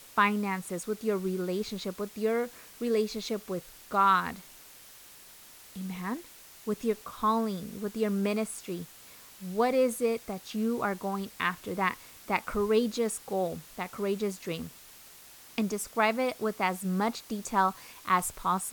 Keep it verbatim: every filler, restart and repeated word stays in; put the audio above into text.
finances, with your relationship, with your relationship with God. Amen? With your calling, with your ministry. What is it that you are going after? That, that courageous goal, that courageous dream. And describe it with as much detail as possible.